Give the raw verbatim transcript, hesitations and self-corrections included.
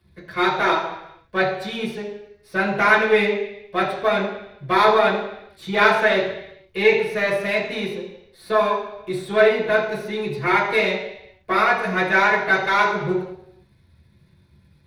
खाता पच्चीस संतानवे पचपन बावन छियासठ एक सौ सैंतीस सौ ईश्वरी दत्त सिंह झा के पाँच हजार टकाक भुगतान